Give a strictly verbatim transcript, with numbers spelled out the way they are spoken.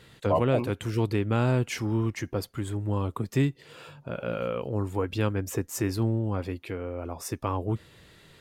T'as, Bon, voilà, après, tu as toujours des matchs où tu passes plus ou moins à côté. Euh, on le voit bien même cette saison avec. Euh, alors, c'est pas un rookie